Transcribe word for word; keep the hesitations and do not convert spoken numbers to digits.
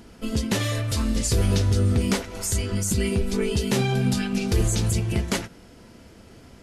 From this slavery, seen the slavery, when we reason together.